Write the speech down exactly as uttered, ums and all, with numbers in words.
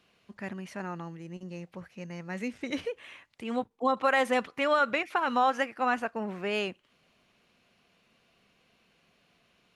Não quero mencionar o nome de ninguém, porque, né? Mas enfim, tem uma, uma, por exemplo, tem uma bem famosa que começa com V.